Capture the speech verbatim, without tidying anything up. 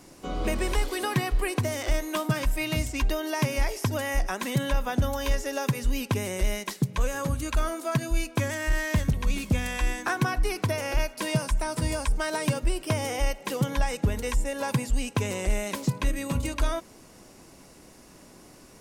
Baby, make we know they pretend. No, my feelings, it don't lie, I swear. I'm in love, I know when you say love is wicked. Oh yeah, would you come for the weekend, weekend? I'm addicted to your style, to your smile and your big head. Don't like when they say love is wicked. Baby, would you come?